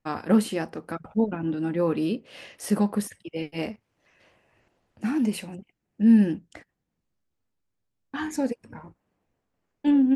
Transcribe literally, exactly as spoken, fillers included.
あロシアとかポーランドの料理、すごく好きで、なんでしょうね。うん。あ、そうですか。うん